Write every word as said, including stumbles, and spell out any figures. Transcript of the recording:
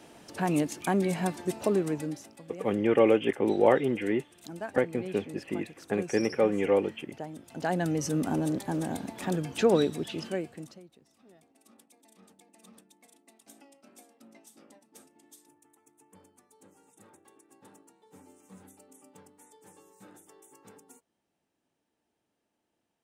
Spaniards, and you have the polyrhythms on neurological war injuries, Parkinson's disease, and clinical neurology. A dynamism and, an, and a kind of joy which is very contagious.